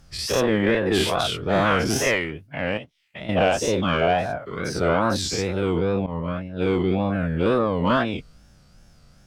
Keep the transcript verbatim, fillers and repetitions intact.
So really was around there, alright? And I say my right, so I say a little bit more money, a little bit more, a little money.